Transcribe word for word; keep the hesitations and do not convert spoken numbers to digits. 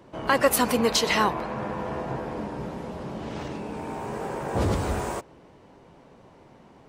I've got something that should help.